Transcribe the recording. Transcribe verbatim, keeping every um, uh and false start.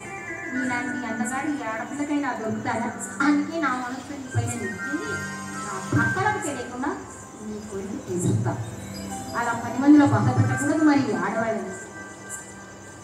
నీలాంటి అందగాడి ఆడపిల్లకైనా దొరుకుతాడా? అందుకే నా మనసు నీ పైన నిలిచింది. నా భర్తలకు తెలియకుండా నీ కోరిక తీసుకుంటా. అలా పది మందిలో బాధ పెట్టకూడదు మరి ఆడవాళ్ళని.